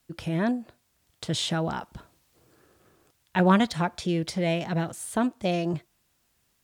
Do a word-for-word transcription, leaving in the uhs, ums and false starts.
you can to show up. I want to talk to you today about something